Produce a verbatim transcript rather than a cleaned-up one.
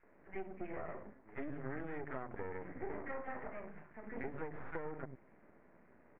Big deal. He's really accommodating. He's like so...